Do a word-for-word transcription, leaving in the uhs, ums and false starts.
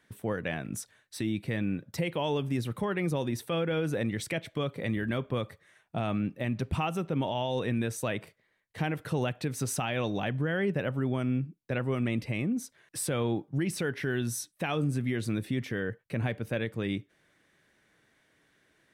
before it ends. So you can take all of these recordings, all these photos, and your sketchbook and your notebook, um, and deposit them all in this like kind of collective societal library that everyone that everyone maintains. So researchers thousands of years in the future can hypothetically